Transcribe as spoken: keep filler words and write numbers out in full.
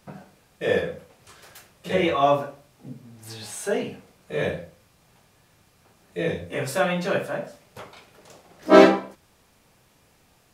Yeah. Key yeah. of C. Yeah. Yeah. Yeah, so enjoy, folks.